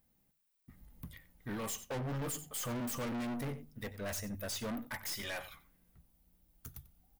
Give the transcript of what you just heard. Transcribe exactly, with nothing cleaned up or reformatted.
Los óvulos son usualmente de placentación axilar.